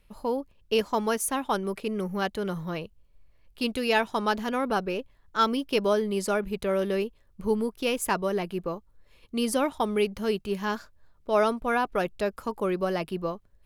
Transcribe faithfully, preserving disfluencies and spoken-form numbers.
সৌ এই সমস্যাৰ সন্মুখীন নোহোৱাটো নহয়, কিন্তু ইয়াৰ সমাধানৰ বাবে আমি কেৱল নিজৰ ভিতৰলৈ ভুমুকিয়াই চাব লাগিব, নিজৰ সমৃদ্ধ ইতিহাস, পৰম্পৰা প্ৰত্যক্ষ কৰিব লাগিব।